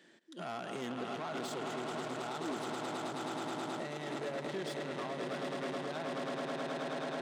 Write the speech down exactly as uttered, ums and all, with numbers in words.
uh, in the private association. And uh, Kirsten and all that.